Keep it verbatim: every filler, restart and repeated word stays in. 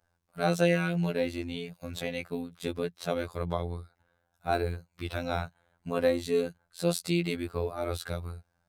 राजाया मोदाइजोनि अनसायनायखौ जोबोद साबायखर बावो आरो बिथाङा मोदाइजो षष्ठी देवीखौ आरज गाबो।